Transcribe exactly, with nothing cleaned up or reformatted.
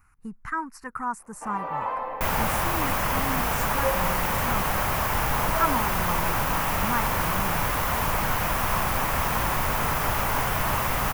He pounced across the sidewalk and soon the train was struggling in the smoke. Come on, Mom, Mike.